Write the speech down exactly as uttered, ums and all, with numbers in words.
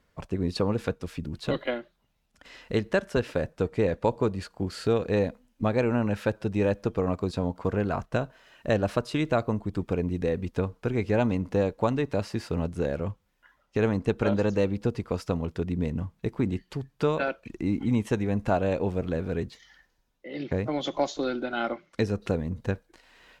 parte, quindi diciamo l'effetto fiducia. Ok. E il terzo effetto, che è poco discusso e magari non è un effetto diretto, però una cosa diciamo correlata, è la facilità con cui tu prendi debito, perché chiaramente quando i tassi sono a zero, chiaramente prendere certo. debito ti costa molto di meno e quindi tutto certo. inizia a diventare over leverage. È il okay? famoso costo del denaro. Esattamente.